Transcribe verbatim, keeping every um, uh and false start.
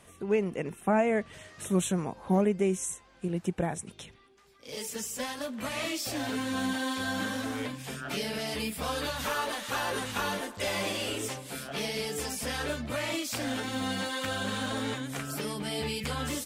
Wind and Fire, slušamo Holidays ili ti praznike. It's a celebration. Get ready for the holla, holla, holidays. Yeah, it's a celebration. So baby, don't you